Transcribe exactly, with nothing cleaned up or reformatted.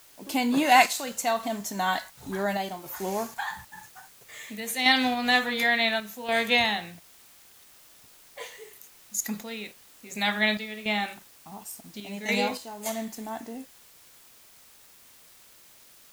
Can you actually tell him to not urinate on the floor? This animal will never urinate on the floor again. It's complete. He's never going to do it again. Awesome. Do you Anything agree? else y'all want him to not do?